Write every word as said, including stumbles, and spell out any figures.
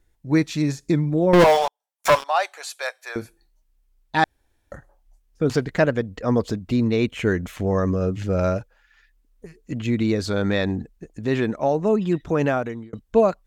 which is immoral from my perspective. So it's a kind of a, almost a denatured form of uh, Judaism and vision. Although you point out in your book